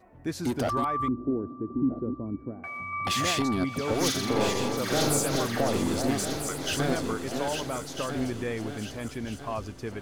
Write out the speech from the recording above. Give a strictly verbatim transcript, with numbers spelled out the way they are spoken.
This is the driving force that keeps us on track. Ощущение того, что каждый самый малый из нас. Remember, it's all about starting the day with intention and positivity.